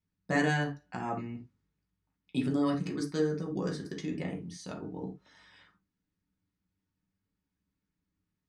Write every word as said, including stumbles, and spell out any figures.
better, um, even though I think it was the, the worst of the two games, so we'll